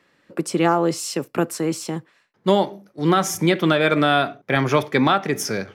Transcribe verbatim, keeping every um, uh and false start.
потерялась в процессе? Ну, у нас нету, наверное, прям жесткой матрицы,